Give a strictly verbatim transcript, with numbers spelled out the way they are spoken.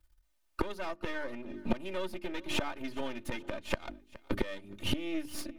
goes out there, and when he knows he can make a shot, he's going to take that shot, okay? He's